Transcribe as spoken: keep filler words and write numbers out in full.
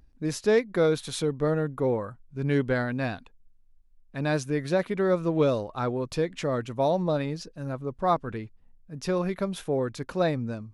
The estate goes to Sir Bernard Gore, the new baronet, and as the executor of the will I will take charge of all moneys and of the property until he comes forward to claim them.